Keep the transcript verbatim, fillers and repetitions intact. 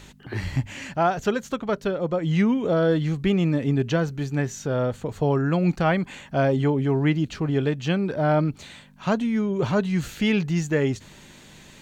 uh, so let's talk about uh, about you. Uh, you've been in in the jazz business uh, for for a long time. Uh, you're you're really truly a legend. Um, how do you how do you feel these days?